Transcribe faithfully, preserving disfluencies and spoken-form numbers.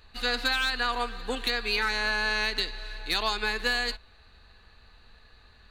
ففعل ربك بعاد إرم ذات